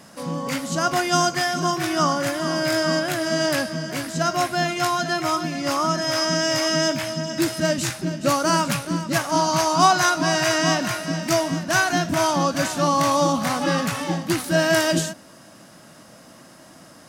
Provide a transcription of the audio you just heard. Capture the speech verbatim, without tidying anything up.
امشب یاد ما میاره، امشب به یاد ما میاره، دوستش دارم یه عالمه، دختر پادشاه همه دوستش